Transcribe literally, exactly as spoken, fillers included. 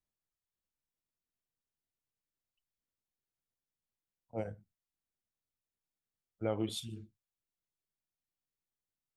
Ouais, la Russie.